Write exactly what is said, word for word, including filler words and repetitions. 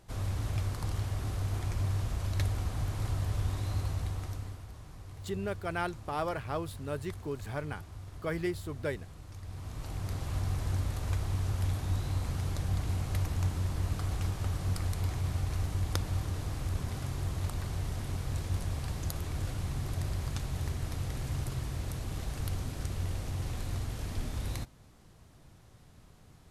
Chinnakanal power house नजिकको झरना कहिल्यै सुक्दैन।